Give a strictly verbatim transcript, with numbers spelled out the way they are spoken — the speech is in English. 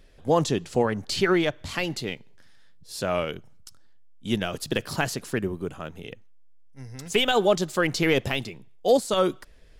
Wanted for interior painting. So, you know, it's a bit of classic Free to a Good Home here. Mm-hmm. Female wanted for interior painting. Also,